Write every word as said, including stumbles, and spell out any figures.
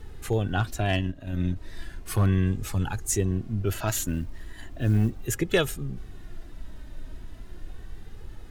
Vor- und Nachteilen ähm, von, von Aktien befassen. Ähm, es gibt ja